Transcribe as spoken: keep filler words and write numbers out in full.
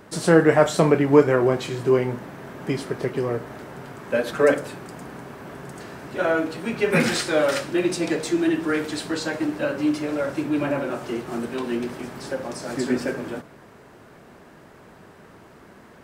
It's necessary to have somebody with her when she's doing these particular... That's correct. Uh, can we give a, just uh, maybe take a two-minute break just for a second, uh, Dean Taylor? I think we might have an update on the building if you step outside. Excuse me a second, John.